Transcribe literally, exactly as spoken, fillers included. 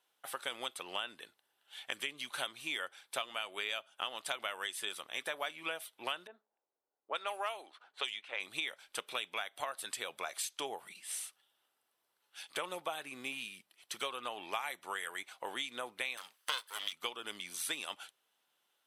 Africa and went to London. And then you come here talking about, well, I don't want to talk about racism. Ain't that why you left London? Wasn't no roles. So you came here to play black parts and tell black stories. Don't nobody need to go to no library or read no damn book or go to the museum